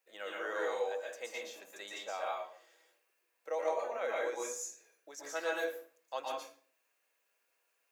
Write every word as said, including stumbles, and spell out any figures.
you know, real attention for detail. But what I want to know was, was kind of, entre-